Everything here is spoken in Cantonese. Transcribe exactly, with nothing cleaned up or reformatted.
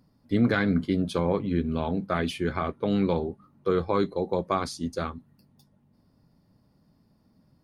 點解唔見左元朗大樹下東路對開嗰個巴士站